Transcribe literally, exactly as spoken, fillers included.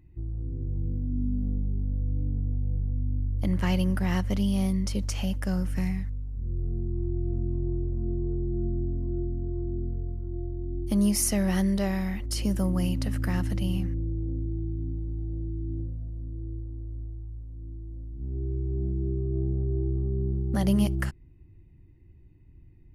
Inviting gravity in to take over. And you surrender to the weight of gravity. Letting it go.